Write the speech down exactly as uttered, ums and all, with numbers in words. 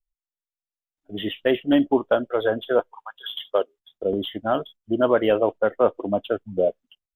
Existeix una important presència de formatges històrics, tradicionals i una variada oferta de formatges moderns.